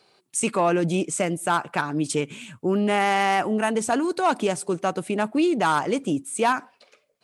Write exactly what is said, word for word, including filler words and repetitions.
psicologi senza camice. Un, eh, un grande saluto a chi ha ascoltato fino a qui da Letizia